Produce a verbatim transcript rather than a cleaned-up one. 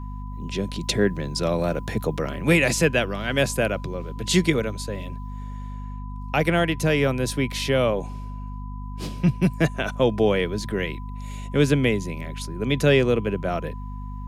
And Junkie Turdman's all out of pickle brine. Wait, I said that wrong. I messed that up a little bit. But you get what I'm saying. I can already tell you on this week's show. Oh boy, it was great. It was amazing, actually. Let me tell you a little bit about it.